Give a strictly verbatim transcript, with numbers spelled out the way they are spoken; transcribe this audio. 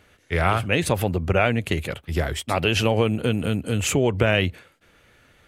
Ja. Dat is meestal van de bruine kikker. Juist. Nou, er is nog een, een, een, een soort bij